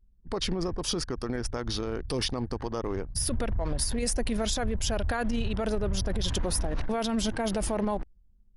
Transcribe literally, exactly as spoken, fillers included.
Płacimy za to wszystko, to nie jest tak, że ktoś nam to podaruje. Super pomysł. Jest taki w Warszawie przy Arkadii i bardzo dobrze, że takie rzeczy powstają. Uważam, że każda forma